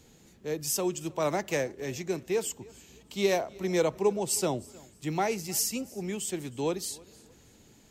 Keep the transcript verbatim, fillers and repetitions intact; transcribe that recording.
é, de Saúde do Paraná, que é, é gigantesco, que é, primeiro, a promoção de mais de cinco mil servidores,